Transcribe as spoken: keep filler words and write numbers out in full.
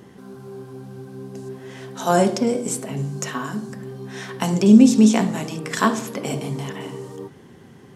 Heute ist ein Tag, an dem ich mich an meine Kraft erinnere.